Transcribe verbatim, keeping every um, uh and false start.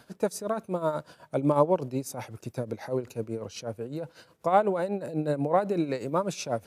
التفسيرات مع الماوردي صاحب الكتاب الحاوي الكبير الشافعية قال وإن أن مراد الإمام الشافعي